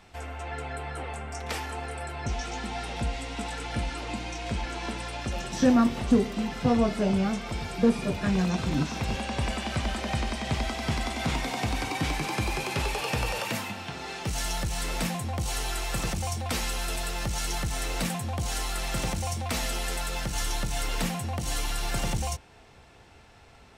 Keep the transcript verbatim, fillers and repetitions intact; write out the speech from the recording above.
Trzymam kciuki, powodzenia, do spotkania na finiszu.